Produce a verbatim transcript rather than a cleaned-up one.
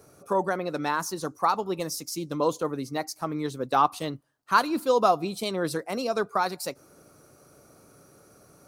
programming of the masses are probably going to succeed the most over these next coming years of adoption. How do you feel about VeChain, or is there any other projects that